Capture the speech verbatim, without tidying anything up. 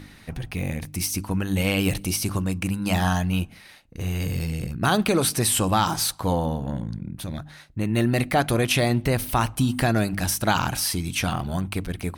perché artisti come lei, artisti come Grignani, eh, ma anche lo stesso Vasco, insomma, nel, nel mercato recente faticano a incastrarsi, diciamo, anche perché